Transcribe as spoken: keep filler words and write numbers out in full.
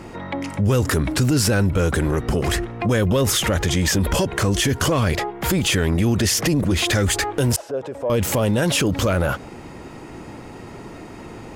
Welcome to the Zandbergen Report, where wealth strategies and pop culture collide, featuring your distinguished host and certified financial planner,